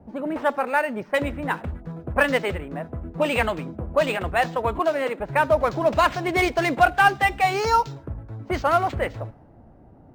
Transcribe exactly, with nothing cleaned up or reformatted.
Si comincia a parlare di semifinali. Prendete i Dreamer, quelli che hanno vinto, quelli che hanno perso, qualcuno viene ripescato, qualcuno passa di diritto. L'importante è che io ci sono lo stesso.